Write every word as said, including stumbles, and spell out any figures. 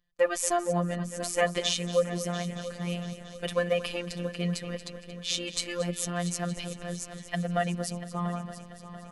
There was some woman who said that she would resign her claim, but when they came to look into it, she too had signed some papers, and the money was all gone.